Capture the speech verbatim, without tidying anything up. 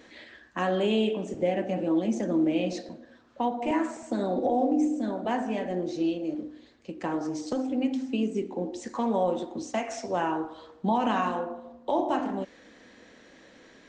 A lei considera que a violência doméstica, qualquer ação ou omissão baseada no gênero, que cause sofrimento físico, psicológico, sexual, moral ou patrimonial,